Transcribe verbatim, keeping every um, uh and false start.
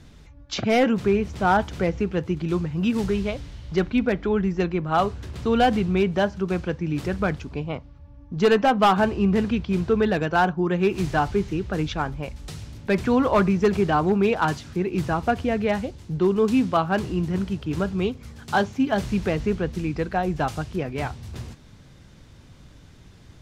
छह रुपए साठ पैसे प्रति किलो महंगी हो गई है, जबकि पेट्रोल डीजल के भाव सोलह दिन में दस रुपए प्रति लीटर बढ़ चुके हैं। जनता वाहन ईंधन की कीमतों में लगातार हो रहे इजाफे से परेशान है। पेट्रोल और डीजल के दामों में आज फिर इजाफा किया गया है। दोनों ही वाहन ईंधन की कीमत में अस्सी अस्सी पैसे प्रति लीटर का इजाफा किया गया।